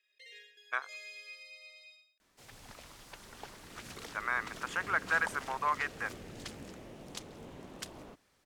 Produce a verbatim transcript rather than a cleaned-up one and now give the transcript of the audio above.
تمام، انت شكلك دارس الموضوع جدا.